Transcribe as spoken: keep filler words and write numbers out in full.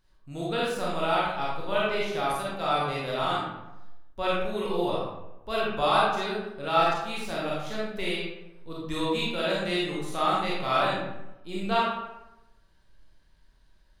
मुगल सम्राट अकबर दे शासनकाल दे दुरान भरपूर होआ, पर बाद इच राजकी संरक्षण ते उद्योगीकरण दे नुकसान दे कारण इं'दा